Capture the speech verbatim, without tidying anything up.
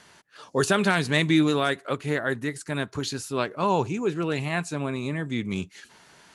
Or sometimes maybe we're like, okay, our dick's going to push us to like, oh, he was really handsome when he interviewed me.